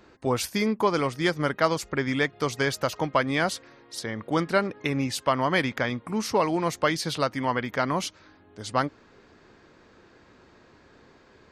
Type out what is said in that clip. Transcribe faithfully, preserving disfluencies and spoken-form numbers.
pues cinco de los diez mercados predilectos de estas compañías se encuentran en Hispanoamérica, incluso algunos países latinoamericanos desbancan